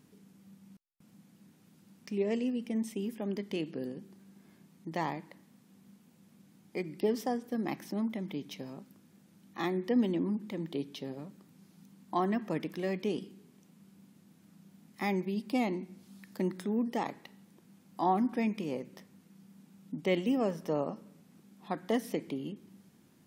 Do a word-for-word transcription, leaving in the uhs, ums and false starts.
Clearly we can see from the table that it gives us the maximum temperature and the minimum temperature on a particular day. And we can conclude that on twentieth, Delhi was the hottest city